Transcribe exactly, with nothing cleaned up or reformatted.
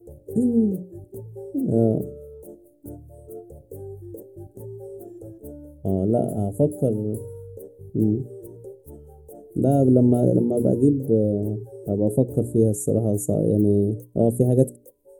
آه. اه لا هفكر. مم. لا لما لما ابقى اجيب آه، هبقى افكر فيها الصراحة صع- يعني اه في حاجات